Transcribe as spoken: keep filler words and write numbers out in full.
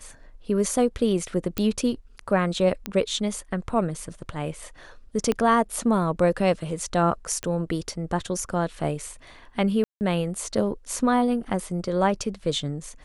visits. He was so pleased with the beauty, grandeur, richness, and promise of the place that a glad smile broke over his dark, storm-beaten, battle-scarred face, and he remained still smiling as in delighted visions,